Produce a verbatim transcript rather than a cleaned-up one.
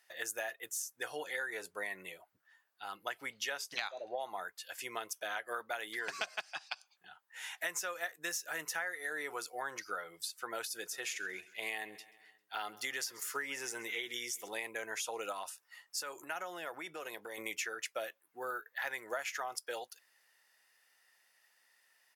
is that it's the whole area is brand new. Um, like we just yeah. got a Walmart a few months back, or about a year ago. yeah. And so uh, this entire area was orange groves for most of its history. And um, due to some freezes in the eighties, the landowner sold it off. So not only are we building a brand new church, but we're having restaurants built.